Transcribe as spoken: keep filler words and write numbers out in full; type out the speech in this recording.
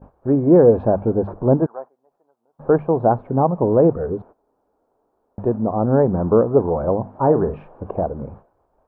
Three years after the splendid recognition of Miss Herschel's astronomical labors, did an honorary member of the Royal Irish Academy.